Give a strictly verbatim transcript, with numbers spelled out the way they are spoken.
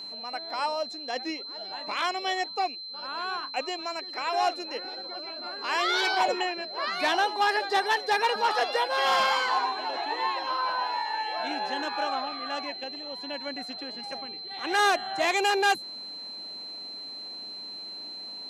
మనకు కావాల్సింది అది ప్రాణమైనత్వం, అది మనకు కావాల్సింది. జనం కోసం జగన్, జగన్ కోసం జగన్. ఈ జన ప్రవాహం ఇలాగే కదిలి వస్తున్నటువంటి సిచ్యువేషన్ చెప్పండి అన్న. జగన్ అన్న